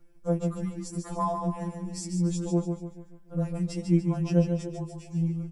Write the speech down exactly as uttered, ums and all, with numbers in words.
For decrease the calm and peace is restored, and I continue my journey towards you.